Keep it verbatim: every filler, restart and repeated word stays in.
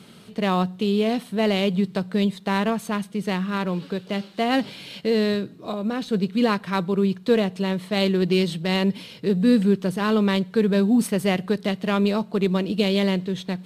A té ef, vele együtt a könyvtára száztizenhárom kötettel a második világháborúig töretlen fejlődésben bővült az állomány körülbelül húszezer kötetre, ami akkoriban igen jelentősnek